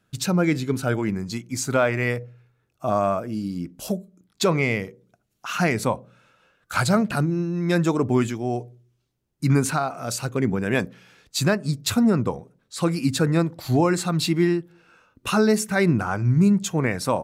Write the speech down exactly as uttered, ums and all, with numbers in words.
비참하게 지금 살고 있는지 이스라엘의 어, 이 폭정의 하에서 가장 단면적으로 보여주고 있는 사, 사건이 뭐냐면 지난 이천 년도 서기 이천 년 구월 삼십일 팔레스타인 난민촌에서